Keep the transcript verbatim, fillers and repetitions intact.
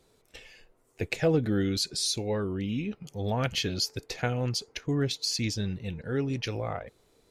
The Kelligrews Soiree launches the town's tourist season in early July.